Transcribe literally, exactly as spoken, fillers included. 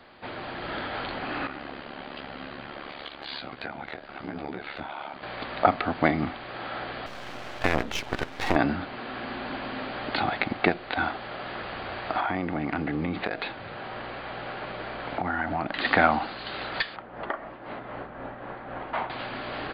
So delicate. I'm going to lift the upper wing edge with a pin until I can get the hind wing underneath it where I want it to go.